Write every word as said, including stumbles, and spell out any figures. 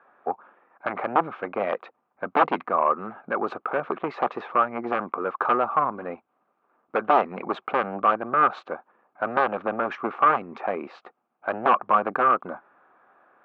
and can never forget a bedded garden that was a perfectly satisfying example of colour harmony. But then it was planned by the master, a man of the most refined taste, and not by the gardener.